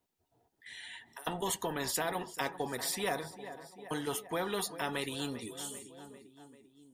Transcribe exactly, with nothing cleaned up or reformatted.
Ambos comenzaron a comerciar con los pueblos amerindios.